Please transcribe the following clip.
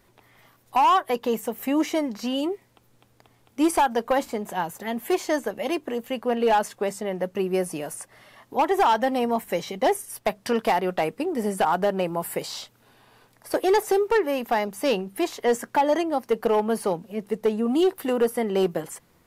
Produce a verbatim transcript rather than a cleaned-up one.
or a case of fusion gene? These are the questions asked, and fish is a very frequently asked question in the previous years. What is the other name of fish? It is spectral karyotyping. This is the other name of fish. So in a simple way, if I am saying fish is coloring of the chromosome with the unique fluorescent labels,